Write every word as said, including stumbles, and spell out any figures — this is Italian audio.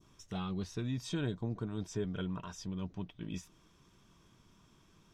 Questa edizione comunque non sembra il massimo da un punto di vista